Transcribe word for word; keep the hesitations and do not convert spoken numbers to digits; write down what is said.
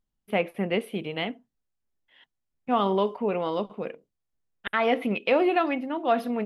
Sex and the City, né? Que é uma loucura, uma loucura. Aí, assim, eu geralmente não gosto muito